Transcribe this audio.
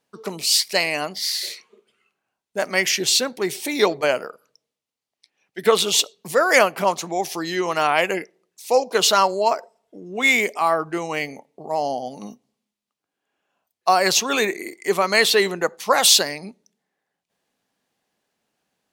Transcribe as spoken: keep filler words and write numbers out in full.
circumstance that makes you simply feel better. Because it's very uncomfortable for you and I to focus on what we are doing wrong. Uh, it's really, if I may say, even depressing